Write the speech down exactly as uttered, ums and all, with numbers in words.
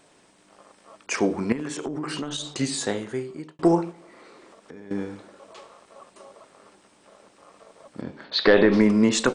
To Niels Olseners, de sagde ved et bord. Øh, Skatteminister